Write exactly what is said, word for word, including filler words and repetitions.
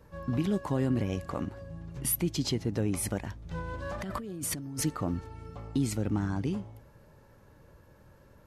Bilo kojom rekom stići ćete do izvora. Tako je i sa muzikom. Izvor mali,